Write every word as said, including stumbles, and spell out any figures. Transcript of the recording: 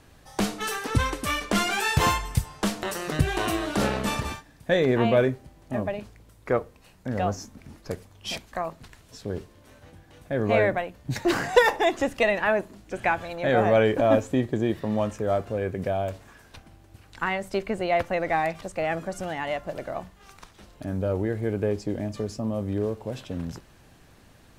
Hey everybody. Hi, everybody. Oh, go. Here, go. Let's take. Go. Sweet. Hey everybody. Hey everybody. Just kidding. I was just copying you. Hey go everybody. uh, Steve Kazee from Once Here. I play the guy. I am Steve Kazee. I play the guy. Just kidding. I'm Kristen Milioti. I play the girl. And uh, we are here today to answer some of your questions.